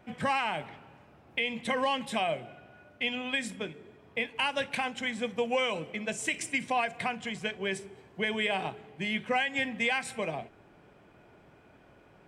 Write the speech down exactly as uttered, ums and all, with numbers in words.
In Prague, in Toronto, in Lisbon, in other countries of the world, in the sixty-five countries that we're, where we are, the Ukrainian diaspora